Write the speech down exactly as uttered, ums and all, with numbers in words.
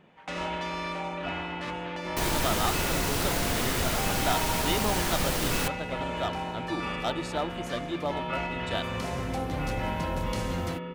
రాష్ట్రం కోసం తెలంగాణ పట్ల ప్రేమ ఉన్న ప్రతి యువత గమనిద్దాం అంటూ హరీష్ రావుకి సంఘీభావం ప్రకటించారు.